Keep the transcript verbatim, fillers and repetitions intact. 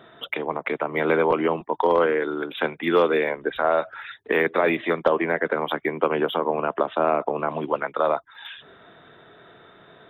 que bueno que también le devolvió un poco el, el sentido de, de esa eh, tradición taurina que tenemos aquí en Tomelloso, con una plaza con una muy buena entrada.